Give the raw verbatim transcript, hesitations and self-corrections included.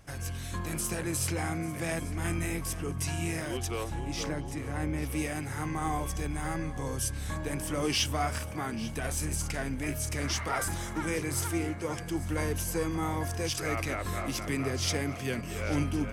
Denn Style ist Slam, werden meine explodiert. Ich schlag die Reime wie ein Hammer auf den Amboss. Dein Flow ist schwach, Mann, das ist kein Witz, kein Spaß. Du redest viel, doch du bleibst immer auf der Strecke. Ich bin der Champion und du